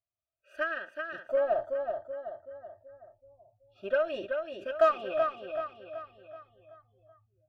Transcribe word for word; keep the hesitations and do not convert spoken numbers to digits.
さあ行こう。広い世界へ。